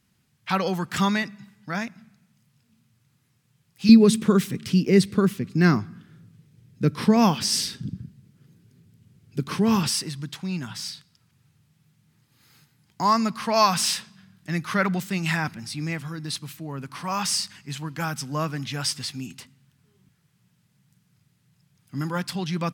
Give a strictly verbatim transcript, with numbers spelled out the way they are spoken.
how to overcome it, right? He was perfect. He is perfect. Now, the cross, the cross is between us. On the cross, an incredible thing happens. You may have heard this before. The cross is where God's love and justice meet. Remember I told you about